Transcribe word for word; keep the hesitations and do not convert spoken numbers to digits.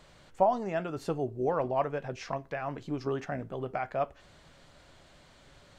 Following the end of the Civil War, a lot of it had shrunk down, but he was really trying to build it back up.